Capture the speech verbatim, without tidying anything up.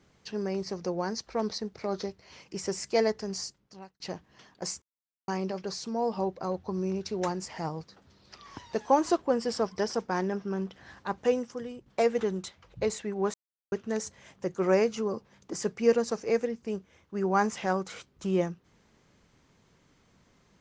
remains of the once promising project is a skeleton structure, a mind of the small hope our community once held. The consequences of this abandonment are painfully evident as we witness the gradual disappearance of everything we once held dear.